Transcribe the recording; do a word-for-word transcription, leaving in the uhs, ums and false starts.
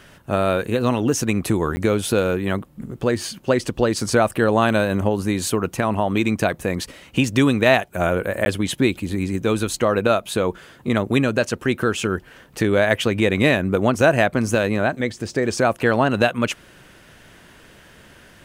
Uh, he goes on a listening tour. He goes, uh, you know, place place to place in South Carolina and holds these sort of town hall meeting type things. He's doing that uh, as we speak. He's, he's, those have started up. So, you know, we know that's a precursor to uh, actually getting in. But once that happens, uh, you know, that makes the state of South Carolina that much